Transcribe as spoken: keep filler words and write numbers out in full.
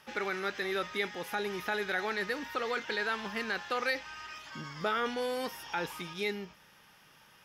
Pero bueno, no he tenido tiempo. Salen y salen dragones. De un solo golpe le damos en la torre. Vamos al siguiente.